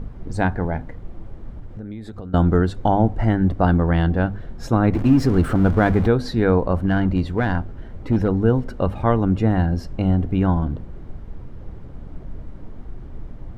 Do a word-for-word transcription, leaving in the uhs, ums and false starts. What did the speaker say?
Zacharek. The musical numbers, all penned by Miranda, slide easily from the braggadocio of nineties rap to the lilt of Harlem jazz and beyond.